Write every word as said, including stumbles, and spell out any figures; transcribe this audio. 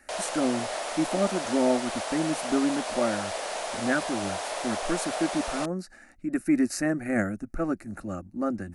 Stowe, he fought a draw with the famous Billy McGuire, and afterwards, for a purse of fifty pounds, he defeated Sam Hare at the Pelican Club, London.